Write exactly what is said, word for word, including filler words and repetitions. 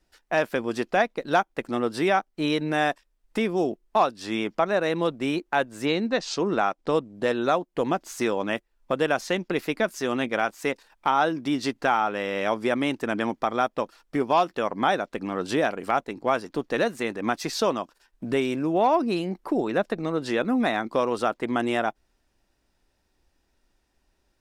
F V G Tech, la tecnologia in tivù. Oggi parleremo di aziende sul lato dell'automazione o della semplificazione grazie al digitale. Ovviamente ne abbiamo parlato più volte, ormai la tecnologia è arrivata in quasi tutte le aziende, ma ci sono dei luoghi in cui la tecnologia non è ancora usata in maniera